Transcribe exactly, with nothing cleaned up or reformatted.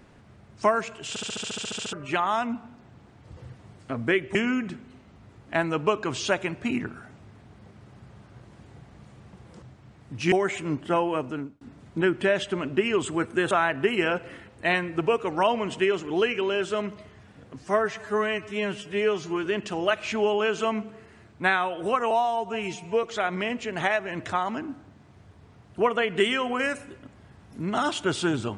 First John, a big Jude, and the book of Second Peter. Jude portion so of the New Testament deals with this idea, and the book of Romans deals with legalism. First Corinthians deals with intellectualism. Now, what do all these books I mentioned have in common? What do they deal with? Gnosticism.